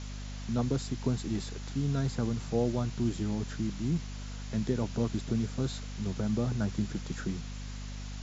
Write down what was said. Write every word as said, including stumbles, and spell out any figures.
Number sequence is three nine seven four one two zero three B and date of birth is twenty-first November nineteen fifty-three.